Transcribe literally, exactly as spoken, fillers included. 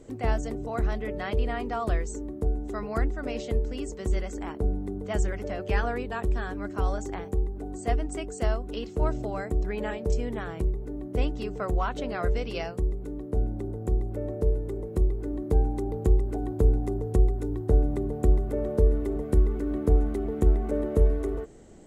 one thousand four hundred ninety-nine dollars. For more information, please visit us at desert auto gallery dot com or call us at seven six zero, eight four four, three nine two nine. Thank you for watching our video.